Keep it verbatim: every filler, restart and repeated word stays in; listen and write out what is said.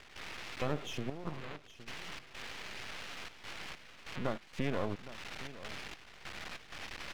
ثلاث شهور لا كتير أوي.